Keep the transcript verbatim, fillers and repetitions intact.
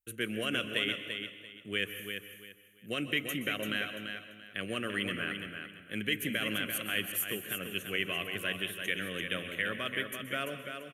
There's been one update with one big team battle map and one arena map. And the big team battle maps I still kind of just wave off because I just generally don't care about big team battle.